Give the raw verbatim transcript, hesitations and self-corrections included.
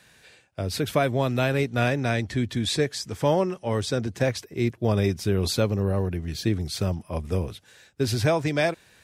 Uh, six five one, nine eight nine, nine two two six, the phone, or send a text eight one eight zero seven. We're already receiving some of those. This is Healthy Matters.